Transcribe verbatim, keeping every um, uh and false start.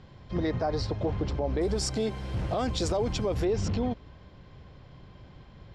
militares do Corpo de Bombeiros que, antes, da última vez que o